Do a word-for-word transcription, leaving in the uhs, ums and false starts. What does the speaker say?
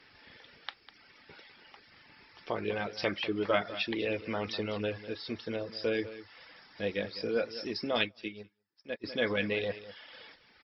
finding out the temperature without actually uh, mounting on a, a something else. So there you go. So that's it's nineteen. It's, no, it's nowhere near